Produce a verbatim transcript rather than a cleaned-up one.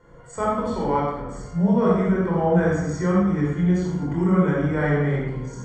Santos o Atlas, Mudo Aguirre toma una decisión y define su futuro en la Liga M X.